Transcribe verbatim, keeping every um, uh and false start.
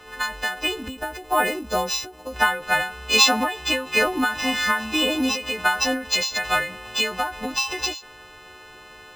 তাদের বিপদে পড়ে দর্শক ও তারকারা। এ সময় কেউ কেউ মাথায় হাত দিয়ে নিজেকে বাঁচানোর চেষ্টা করেন, কেউ বা বুঝতে চেষ্টা